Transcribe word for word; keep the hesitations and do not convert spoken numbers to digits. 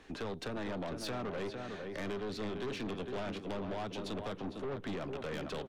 until ten a m on Saturday, and it is in addition to the Flash Flood Watch. It's in effect from four p m today until